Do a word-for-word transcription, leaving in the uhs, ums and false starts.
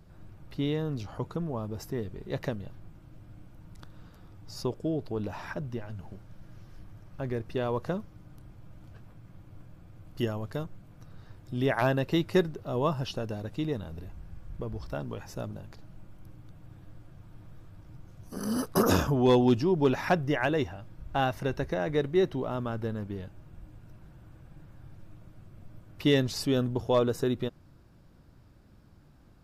پێنج حکم وابەستەیە بێ. یەکەمیان سقوط الحد عنه، ئەگەر پیاوەکە پیاوەکە لیعانەکەی کرد ئەوە هەشتادارەکەی لێ نادرێ، بە بوختان بۆ حساب ناکرێت. ووجوب الحد عليها، ئافرەتەکە ئەگەر بێت و ئامادە نەبێ پێنج سوێند بخوا و لەسەری پێ